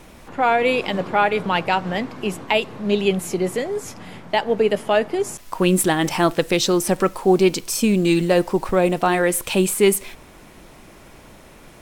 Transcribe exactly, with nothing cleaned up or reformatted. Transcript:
Priority and the priority of my government is eight million citizens. That will be the focus. Queensland health officials have recorded two new local coronavirus cases.